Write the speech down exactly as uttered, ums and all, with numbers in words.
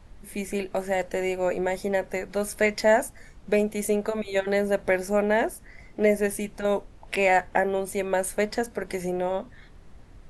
Difícil, o sea, te digo, imagínate, dos fechas, veinticinco millones de personas, necesito que a- anuncie más fechas porque si no...